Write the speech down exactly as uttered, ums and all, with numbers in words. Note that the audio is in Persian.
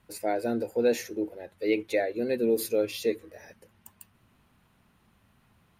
از فرزند خودش شروع کند و یک جریان درست را شکل دهد.